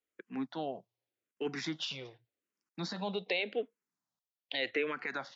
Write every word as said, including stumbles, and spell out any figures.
muito objetivo. No segundo tempo, é, tem uma queda